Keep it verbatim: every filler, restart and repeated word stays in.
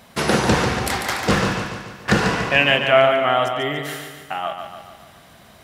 Internet darling Miles Beef.